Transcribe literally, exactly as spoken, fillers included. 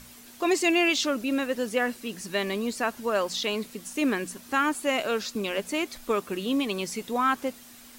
Komisioneri i shërbimeve të zjarr fiksve në New South Wales, Shane Fitzsimmons, tha se është një recetë për krijimin e një situate